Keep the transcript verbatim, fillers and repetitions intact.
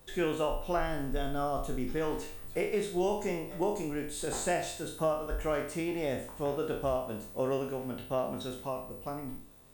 schools are planned and are to be built, is walking walking routes assessed as part of the criteria for the department or other government departments as part of the planning